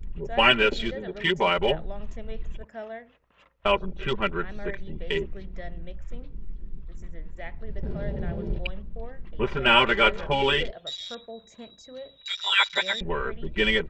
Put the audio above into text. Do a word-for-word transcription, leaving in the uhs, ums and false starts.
We'll so find this using the Pew Bible. That long to mix the color. one thousand two hundred sixty-eight. I'm already basically done mixing. This is exactly the color that I was going for. Listen now to God's holy of a purple tint to it. Word, beginning at